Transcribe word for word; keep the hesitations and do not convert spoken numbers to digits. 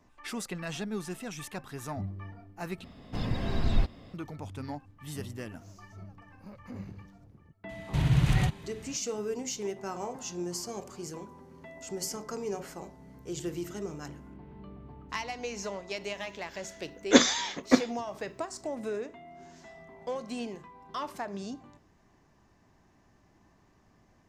chose qu'elle n'a jamais osé faire jusqu'à présent, avec de comportement vis-à-vis d'elle. Depuis que je suis revenue chez mes parents, je me sens en prison, je me sens comme une enfant et je le vis vraiment mal. À la maison, il y a des règles à respecter. Chez moi, on ne fait pas ce qu'on veut, on dîne en famille.